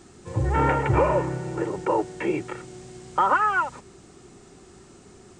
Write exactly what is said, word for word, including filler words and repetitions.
Little Bo Peep. Aha!